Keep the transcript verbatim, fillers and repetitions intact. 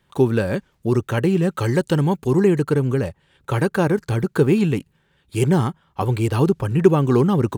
மாஸ்கோவ்ல ஒரு கடையில கள்ளத்தனமா பொருள எடுக்கறவங்கள கடைக்காரர் தடுக்கவே இல்லை, ஏன்னா அவங்க ஏதாவது பண்ணிடுவாங்களோன்னு அவருக்கு